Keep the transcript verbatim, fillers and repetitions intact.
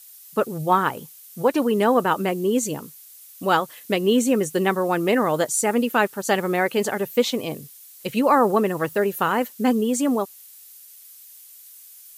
But why? What do we know about magnesium? Well, magnesium is the number one mineral that seventy-five percent of Americans are deficient in. If you are a woman over thirty-five, magnesium will